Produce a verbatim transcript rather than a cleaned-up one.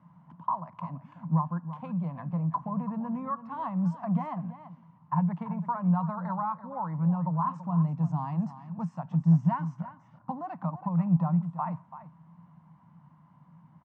Pollack and Robert Kagan are getting quoted in the New York Times again, advocating for another Iraq war, even though the last one they designed was such a disaster. Politico quoting Doug Feith.